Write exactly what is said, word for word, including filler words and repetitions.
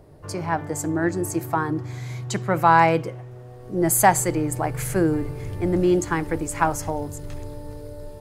To have this emergency fund to provide necessities like food in the meantime for these households.